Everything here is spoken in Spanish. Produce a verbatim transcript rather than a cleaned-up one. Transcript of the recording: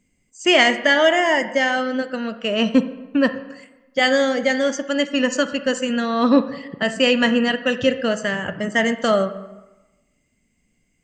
Sí, a esta hora ya uno como que no, ya no, ya no se pone filosófico, sino así a imaginar cualquier cosa, a pensar en todo.